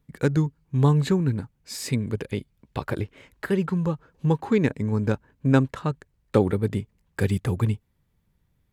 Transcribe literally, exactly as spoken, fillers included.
ꯑꯗꯨ ꯃꯥꯡꯖꯧꯅꯅ ꯁꯤꯡꯕꯗ ꯑꯩ ꯄꯥꯈꯠꯂꯤ꯫ ꯀꯔꯤꯒꯨꯝꯕ ꯃꯈꯣꯏꯅ ꯑꯩꯉꯣꯟꯗ ꯅꯝꯊꯥꯛ ꯇꯧꯔꯕꯗꯤ ꯀꯔꯤ ꯇꯧꯒꯅꯤ?